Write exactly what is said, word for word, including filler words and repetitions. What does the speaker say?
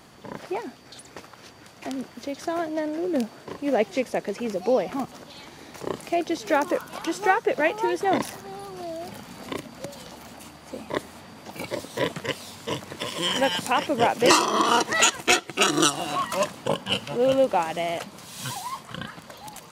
Yeah. And Jigsaw and then Lulu. You like Jigsaw because he's a boy, huh? Okay, just drop it. Just drop it right to his nose. See. Look, Papa brought big one. Lulu got it.